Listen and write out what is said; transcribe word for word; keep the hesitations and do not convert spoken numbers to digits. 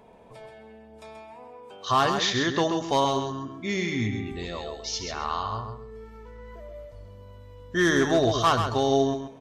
寒食东风玉柳斜，日暮汉宫